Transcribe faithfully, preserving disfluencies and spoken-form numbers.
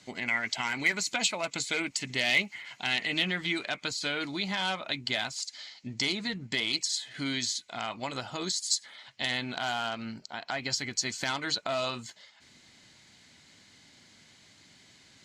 in our time. We have a special episode today, uh, an interview episode. We have a guest, David Bates, who's uh, one of the hosts and um, I, I guess I could say founders of